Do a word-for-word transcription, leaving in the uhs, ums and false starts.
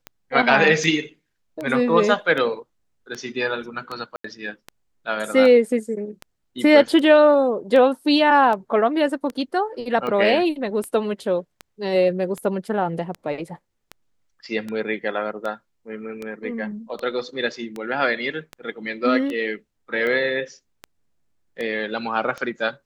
Me acabas de Ajá. decir menos Sí, cosas, sí. pero, pero sí tienen algunas cosas parecidas, la verdad. Sí, sí, sí. Y Sí, de hecho pues, yo, yo fui a Colombia hace poquito y la ok, probé y me gustó mucho. Eh, me gustó mucho la bandeja paisa. sí es muy rica, la verdad. Muy, muy, muy rica. Mm, Otra cosa, mira, si vuelves a venir, te recomiendo a mm, que pruebes eh, la mojarra frita.